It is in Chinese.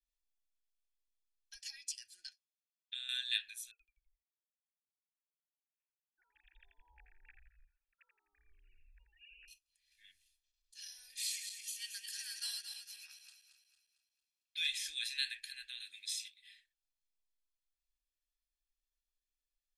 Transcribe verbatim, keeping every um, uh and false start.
它是几个字的？呃，两个字。它是你现在能看得到的东西吗？对，是我现在能看得到的东西。